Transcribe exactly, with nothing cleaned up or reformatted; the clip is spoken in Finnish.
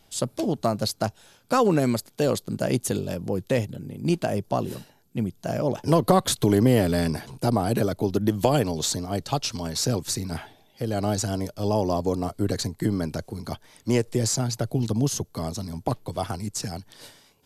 puhutaan tästä kauneimmasta teosta, mitä itselleen voi tehdä, niin niitä ei paljon nimittäin ole. No kaksi tuli mieleen. Tämä edellä kuultu Divinalsin I Touch Myself, siinä Helena naisääni laulaa vuonna yhdeksänkymmentä, kuinka miettiessään sitä kultamussukkaansa, niin on pakko vähän itseään